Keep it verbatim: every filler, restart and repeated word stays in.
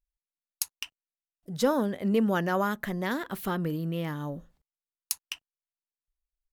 John nĩ mwana wa kana bamĩrĩ-inĩ yao.